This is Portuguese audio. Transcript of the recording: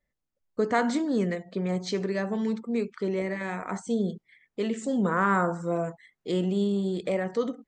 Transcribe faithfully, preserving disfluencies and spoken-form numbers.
Coitado de mim, né? Porque minha tia brigava muito comigo, porque ele era assim, ele fumava, ele era todo